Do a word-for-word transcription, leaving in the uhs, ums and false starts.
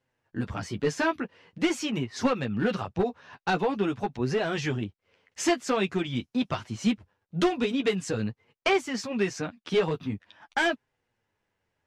Le principe est simple, dessiner soi-même le drapeau avant de le proposer à un jury. sept cents écoliers y participent, dont Benny Benson, et c'est son dessin qui est retenu. Un